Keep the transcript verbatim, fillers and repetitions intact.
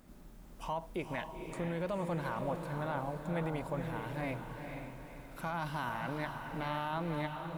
พ็อปอีกเนี่ยคุณนุ้ยก็ต้องเป็นคนหาหมดใช่ไหมล่ะเพราะไม่ได้มีคนหาให้ค่าอาหารเนี่ยน้ำเนี่ย